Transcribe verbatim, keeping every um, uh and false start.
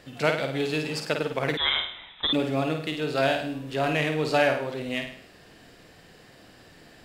Drug abuse इस कदर बढ़ गए, नौजवानों की जो जानें हैं वो ज़ाया हो रही हैं।